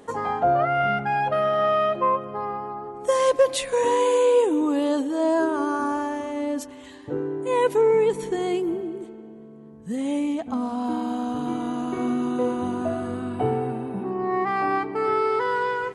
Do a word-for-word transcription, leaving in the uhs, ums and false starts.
They betray with their eyes everything they are.